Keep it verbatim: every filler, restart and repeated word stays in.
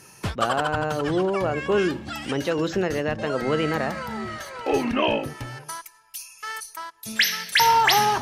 బా ఊ అంకుల్ మంచిగా కూర్చున్నారు యథార్థంగా బో తిన్నారా?